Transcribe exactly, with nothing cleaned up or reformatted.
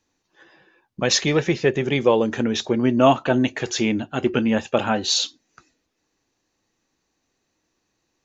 Mae sgil-effeithiau difrifol yn cynnwys gwenwyno gan nicotin a dibyniaeth barhaus.